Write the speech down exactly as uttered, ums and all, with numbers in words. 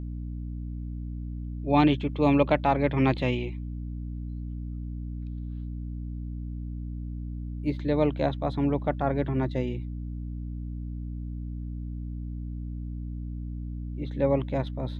One is to to हम लोग का टारगेट होना चाहिए। इस लेवल के आसपास हम लोग का टारगेट होना चाहिए, इस लेवल के आसपास।